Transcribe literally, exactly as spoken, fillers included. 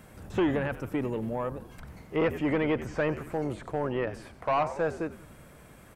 So you're going to have to feed a little more of it? If you're going to get the same performance as corn, yes. Process it,